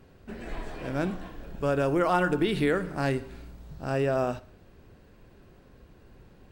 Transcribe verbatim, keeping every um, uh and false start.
Amen. But uh, we're honored to be here. I, I, uh,